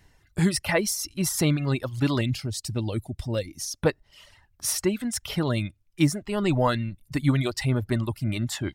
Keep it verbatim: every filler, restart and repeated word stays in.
whose case is seemingly of little interest to the local police. But Stephen's killing isn't the only one that you and your team have been looking into.